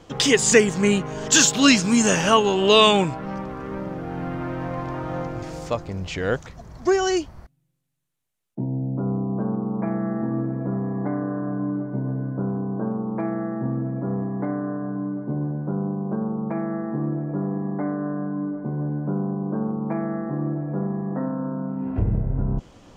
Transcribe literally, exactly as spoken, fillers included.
You can't save me. Just leave me the hell alone. You fucking jerk. Really?